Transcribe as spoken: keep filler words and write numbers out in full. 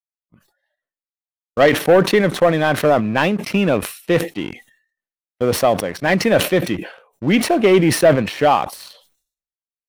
Right, fourteen of twenty-nine for them. nineteen of fifty for the Celtics. nineteen of fifty. We took eighty-seven shots.